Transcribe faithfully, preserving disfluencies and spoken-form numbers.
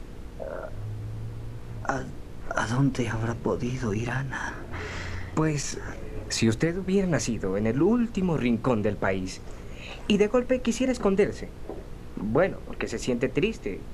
¿A, a dónde habrá podido ir Ana? Pues, si usted hubiera nacido en el último rincón del país y de golpe quisiera esconderse, bueno, porque se siente triste,